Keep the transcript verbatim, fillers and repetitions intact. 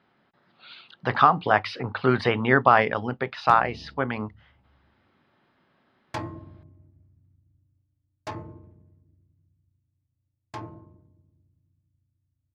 The complex includes a nearby Olympic-size swimming